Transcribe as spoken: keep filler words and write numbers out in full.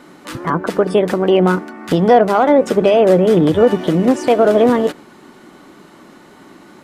தாக்கு பிடிச்சி எடுக்க முடியுமா? இந்த ஒரு பவரை வச்சுக்கிட்டே இவரு இருபது கின்னஸ் ரெக்கார்டுகளையும் வாங்கி